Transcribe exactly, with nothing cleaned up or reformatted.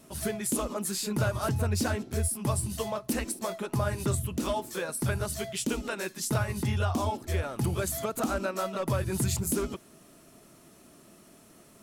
Finde ich, sollte man sich in deinem Alter nicht einpissen. Was ein dummer Text, man könnte meinen, dass du drauf wärst. Wenn das wirklich stimmt, dann hätte ich deinen Dealer auch gern. Du reißt Wörter aneinander, bei denen sich eine Silbe